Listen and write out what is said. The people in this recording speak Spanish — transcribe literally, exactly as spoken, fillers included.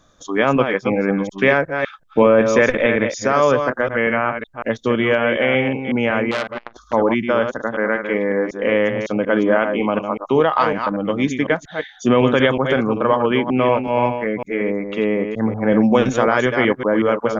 estudiando, que es ingeniería industrial, poder ser egresado de esta carrera, estudiar en mi área favorita de esta carrera, que es eh, gestión de calidad y manufactura, ah, y también logística. Sí me gustaría pues tener un trabajo digno, que, que, que, que me genere un buen salario, que yo pueda ayudar pues a